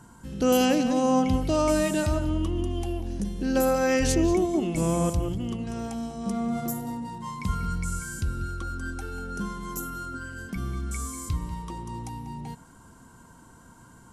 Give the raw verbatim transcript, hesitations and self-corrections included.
Tươi hồn tôi đắm lời ru ngọt ngào.